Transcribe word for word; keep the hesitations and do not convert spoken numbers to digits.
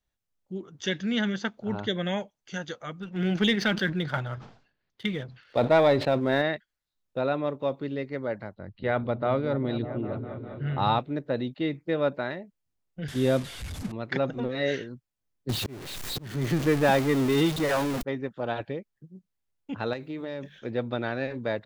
कू- चटनी हमेशा कूट हाँ। के बनाओ। क्या ज- अब मूंगफली के साथ चटनी खाना, ठीक है। पता भाई साहब, मैं कलम और कॉपी लेके बैठा था कि आप बताओगे और मैं लिखूंगा। हम्म। आपने तरीके इतने बताए कि अब मतलब मैं से जाके ले ही के आऊंगा कहीं से पराठे। हालांकि मैं जब बनाने बैठ